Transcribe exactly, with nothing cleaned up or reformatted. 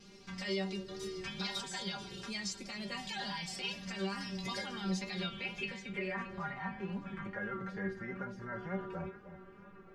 Καλλιόπη. Γεια σου, Καλλιόπη. Γεια σου, τι κάνετε? Καλά, εσύ? Καλά. Πόσο χρόνο είσαι, Καλλιόπη? είκοσι τρία. Ωραία, τι? Η Καλλιόπη, ξέρεις τι, ήταν στην αρχαιότητα.